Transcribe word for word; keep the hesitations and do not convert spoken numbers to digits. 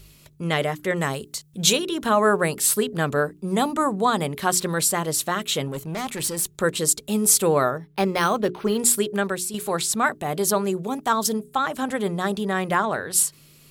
Night after night, J D. Power ranks Sleep Number number one in customer satisfaction with mattresses purchased in-store. And now the Queen Sleep Number C four Smart Bed is only one thousand five hundred ninety-nine dollars.